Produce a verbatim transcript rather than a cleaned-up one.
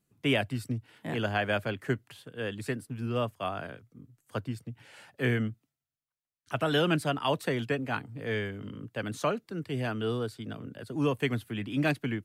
det er Disney, ja. Eller har i hvert fald købt øh, licensen videre fra, øh, fra Disney. Øhm, og der lavede man så en aftale dengang, øh, da man solgte den, det her med at sige, når man, altså udover fik man selvfølgelig et indgangsbeløb